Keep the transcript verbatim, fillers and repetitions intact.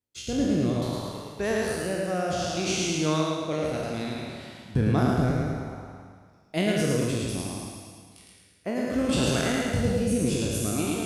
שתי מדינות, בערך רבע, שליש מיליון, כל אחת מהן. במלטה, אין על זה דברים של עצמם. אין על כלום של עצמם, אין טלוויזיה משל עצמם.